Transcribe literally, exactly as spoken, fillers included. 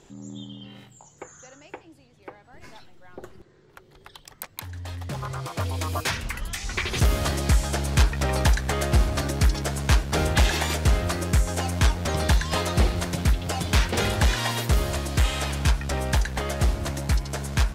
So to make things easier, I've already got my ground.